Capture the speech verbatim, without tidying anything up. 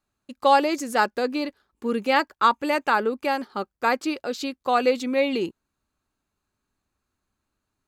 College जातकीर भुरग्यांक आपल्या तालुक्यान हक्काची अशी कॉलेज मेळ्ळी.